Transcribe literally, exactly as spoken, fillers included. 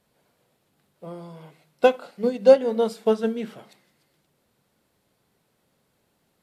Так, ну и далее у нас фаза мифа.